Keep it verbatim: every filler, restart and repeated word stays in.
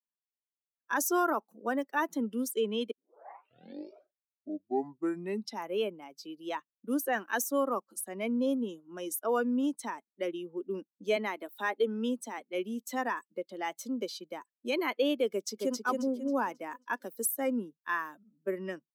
Aso Rock wani ƙaton dutse ne da babban birnin tarayyar Najeriya. Dutsen Aso Rock sananne ne mai tsawon mita ɗari huɗu, yana da faɗin mita ɗari tara da talatin da shida. Yana ɗaya daga cikin abubuwa da aka fi sani a birnin.